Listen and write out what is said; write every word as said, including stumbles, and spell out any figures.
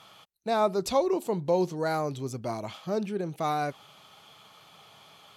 Now, the total from both rounds was about one hundred five.